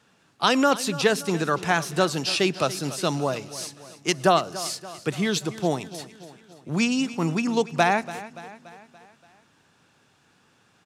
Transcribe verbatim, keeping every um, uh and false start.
I'm not suggesting that our past doesn't shape us in some ways. It does. But here's the point. We, when we look back,